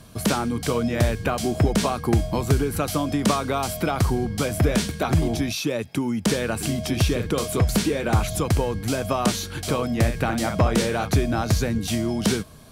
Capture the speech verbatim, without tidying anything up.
Stanu to nie tabu chłopaku. Ozyrysa, sąd i waga strachu bez deptaku. Liczy się tu i teraz, liczy się to co wspierasz. Co podlewasz, to nie tania bajera. Czy narzędzi używasz?